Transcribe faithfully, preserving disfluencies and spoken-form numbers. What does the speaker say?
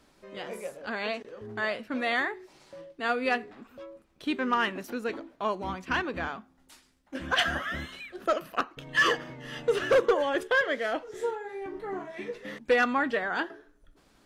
Yes. I get it. All right. All right. From there, now we got. Keep in mind, this was like a long time ago. What the fuck? This was a long time ago. Sorry, I'm crying. Bam Margera.